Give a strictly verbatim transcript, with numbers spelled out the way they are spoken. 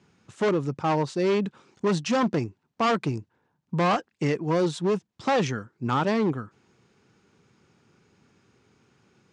foot of the palisade was jumping, barking, but it was with pleasure, not anger.